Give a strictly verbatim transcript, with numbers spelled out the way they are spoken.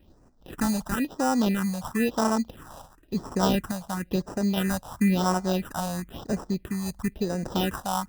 Ich kann mich ganz klar, mein Name ist Vera. Ich leite seit Dezember letzten Jahres als S V P P T und Kreisler